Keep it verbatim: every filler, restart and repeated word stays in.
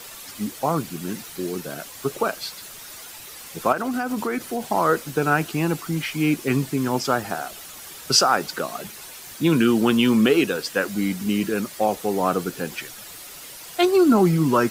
the argument for that request. If I don't have a grateful heart, then I can't appreciate anything else I have. Besides, God, you knew when you made us that we'd need an awful lot of attention. And you know you like